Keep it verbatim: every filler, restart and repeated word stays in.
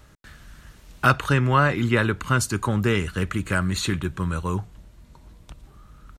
Après moi, il y a le prince de Condé, répliqua Monsieur de Pomereux.